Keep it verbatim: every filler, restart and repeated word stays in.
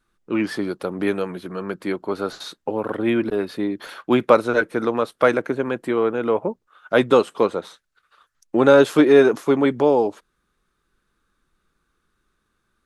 Uy, sí, yo también, a mí se me han metido cosas horribles y, uy, parce, ¿sabes qué es lo más paila que se metió en el ojo? Hay dos cosas. Una vez fui, eh, fui muy bobo,